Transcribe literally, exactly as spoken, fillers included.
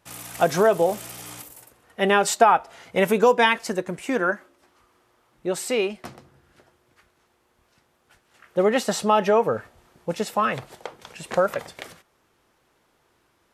a dribble, and now it's stopped. And if we go back to the computer, you'll see that we're just a smudge over, which is fine, which is perfect.